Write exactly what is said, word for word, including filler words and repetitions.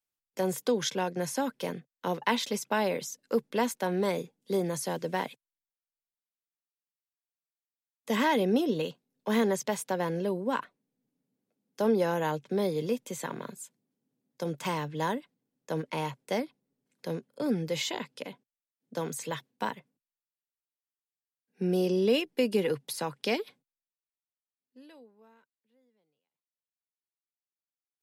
Den storslagna saken av Ashley Spires, uppläst av mig, Lina Söderberg. Det här är Millie och hennes bästa vän Loa. De gör allt möjligt tillsammans. De tävlar, de äter, de undersöker, de slappar. Millie bygger upp saker. Loa river ner.